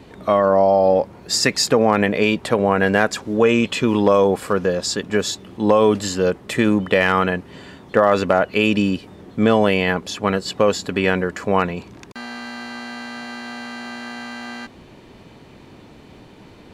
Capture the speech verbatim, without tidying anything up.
are all six to one and eight to one, and that's way too low for this. It just loads the tube down and draws about eighty milliamps when it's supposed to be under twenty.